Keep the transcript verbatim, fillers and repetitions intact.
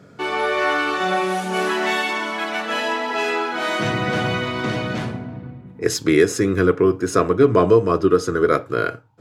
S B S Sinhala ප්‍රවෘත්ති සමග මම මధుරසන විරත්න.